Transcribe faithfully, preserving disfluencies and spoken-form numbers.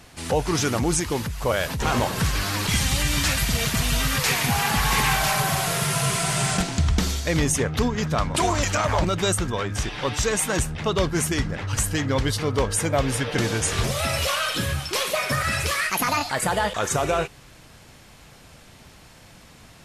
okružena muzikom koja je tamo. Emisija Tu i tamo. Tu i tamo. Na dvesta dvojici. Od šesnaest pa dok ne stigne. A stigne obično do sedamnaest trideset. A sada? A sada? A sada?